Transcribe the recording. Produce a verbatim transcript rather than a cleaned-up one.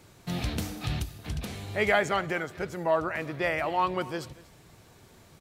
Hey guys, I'm Dennis Pitzenbarger, and today, along with this